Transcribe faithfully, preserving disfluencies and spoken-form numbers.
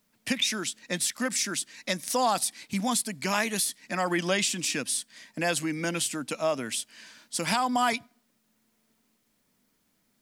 pictures and scriptures and thoughts. He wants to guide us in our relationships and as we minister to others. So how might